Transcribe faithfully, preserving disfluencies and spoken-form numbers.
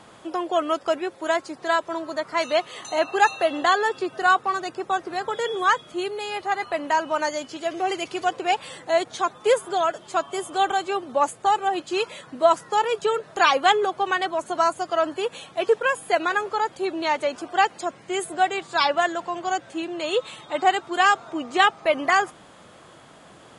तुमको अनुरोध करी पूरा चित्र आपन को देखाइबे पूरा पेंडाल चित्र आपन देखि परथिबे गोटे नुआ थीम नै एठारे पेंडाल बना जायछि जेम भली देखि परथिबे छत्तीसगढ़ छत्तीसगढ़ रो जो बस्तर रहिछि बस्तर रे जो ट्राइबल लोक माने बसवास करंती एठी पूरा सेमानंकर थीम निया जायछि पूरा छत्तीसगढ़ी ट्राइबल लोकंकर थीम नै एठारे पूरा पूजा पेंडाल